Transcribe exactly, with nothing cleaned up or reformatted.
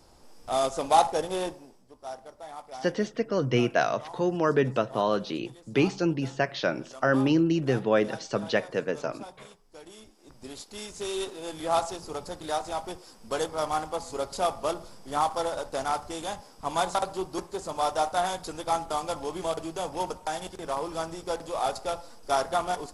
Statistical data of comorbid pathology based on these sections are mainly devoid of subjectivism. दृष्टि से लिहाज से सुरक्षा के लिहाज से यहाँ पे बड़े पैमाने पर सुरक्षा बल यहाँ पर तैनात किए गए। हमारे साथ जो दुर्ग के संवाददाता हैं चंद्रकांत डांगर वो भी मौजूद हैं। वो बताएंगे कि राहुल गांधी का जो आज का कार्यक्रम है